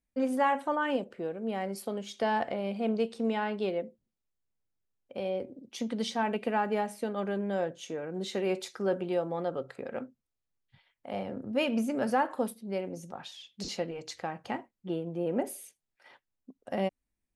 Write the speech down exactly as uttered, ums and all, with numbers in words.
Analizler falan yapıyorum. Yani sonuçta e, hem de kimyagerim. E, çünkü dışarıdaki radyasyon oranını ölçüyorum. Dışarıya çıkılabiliyor mu ona bakıyorum. E, ve bizim özel kostümlerimiz var dışarıya çıkarken giyindiğimiz. E,